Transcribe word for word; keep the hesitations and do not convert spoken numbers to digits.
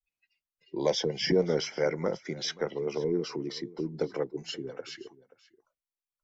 La sanció no és ferma fins que es resol la sol·licitud de reconsideració.